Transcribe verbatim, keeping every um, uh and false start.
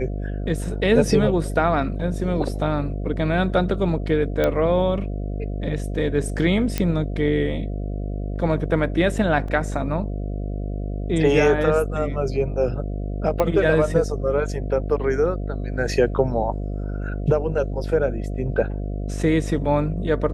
Es- esas sí me Lástima. gustaban, esas sí me gustaban, porque no eran tanto como que de terror, este, de Scream, sino que como que te metías en la casa, ¿no? Sí, Y ya, estabas nada este, más viendo. y Aparte ya la banda decías, sonora sin tanto ruido también hacía como, daba una atmósfera distinta. sí, Simón, y aparte